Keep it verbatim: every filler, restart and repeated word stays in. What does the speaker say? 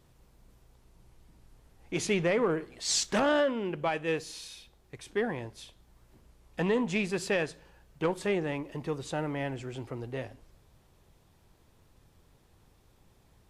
You see, they were stunned by this experience. And then Jesus says, don't say anything until the Son of Man is risen from the dead.